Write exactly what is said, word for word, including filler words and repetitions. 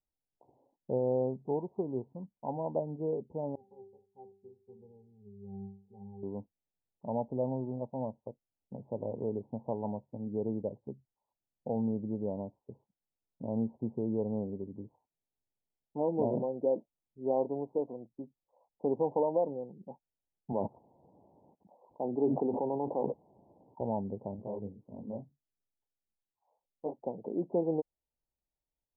Ee, doğru söylüyorsun ama bence plan yaparsak her şey söylenebilir yani plana uygun. Ama plana uygun yapamazsak mesela öylesine sallamasyon bir yere gidersek olmayabilir yani açıkçası. Yani hiçbir şey görmeyebiliriz. Tamam o Yani zaman gel yardımı şey yapalım. Bir telefon falan var mı yanında? var. Sen direkt telefona not al. Tamamdır kanka, alayım şu anda. Bak kanka ilk önce